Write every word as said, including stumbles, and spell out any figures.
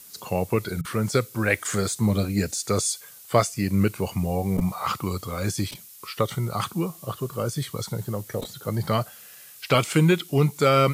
das Corporate Influencer Breakfast moderiert, das fast jeden Mittwochmorgen um acht Uhr dreißig stattfindet. acht Uhr? acht Uhr dreißig? Weiß gar nicht genau, glaubst du gerade nicht da. Stattfindet. Und äh,